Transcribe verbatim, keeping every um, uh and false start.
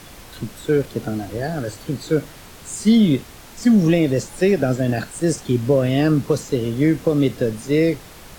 structure qui est en arrière. La structure, si, si vous voulez investir dans un artiste qui est bohème, pas sérieux, pas méthodique,